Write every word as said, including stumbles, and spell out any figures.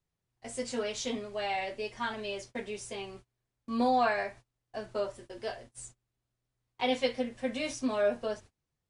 a situation where the economy is producing more of both of the goods. And if it could produce more of both